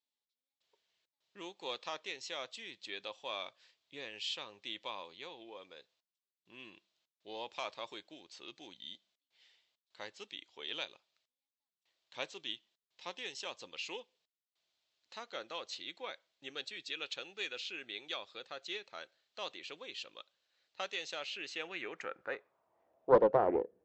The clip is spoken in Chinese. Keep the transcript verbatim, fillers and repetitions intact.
如果他殿下拒绝的话，愿上帝保佑我们。嗯，我怕他会顾辞不疑。凯兹比回来了。凯兹比，他殿下怎么说？他感到奇怪，你们聚集了成队的市民要和他接谈，到底是为什么？他殿下事先未有准备。我的大人，